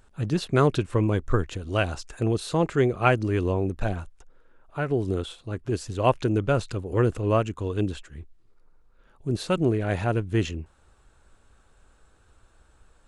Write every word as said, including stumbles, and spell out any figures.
I dismounted from my perch at last, and was sauntering idly along the path. Idleness like this is often the best of ornithological industry. When suddenly I had a vision.